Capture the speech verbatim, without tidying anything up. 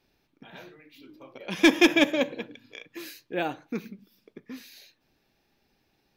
I haven't reached the top yet. Yeah.